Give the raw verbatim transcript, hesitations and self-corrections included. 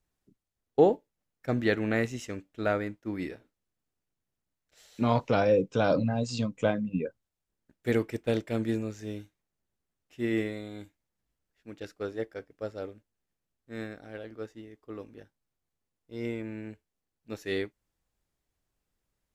o cambiar una decisión clave en tu vida. No, clave, clave, una decisión clave en mi vida. Pero qué tal cambies, no sé, que muchas cosas de acá que pasaron. Eh, a ver, algo así de Colombia. Em, no sé,